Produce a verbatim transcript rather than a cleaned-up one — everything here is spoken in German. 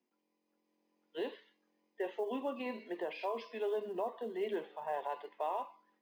Riff, der vorübergehend mit der Schauspielerin Lotte Ledl verheiratet war,